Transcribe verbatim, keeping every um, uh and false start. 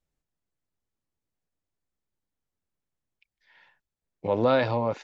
والله هو